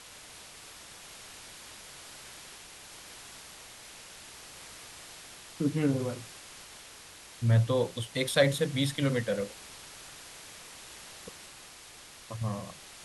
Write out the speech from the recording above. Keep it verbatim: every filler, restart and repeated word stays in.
हम्म भाई। मैं तो उस एक साइड से बीस किलोमीटर है वो। हाँ।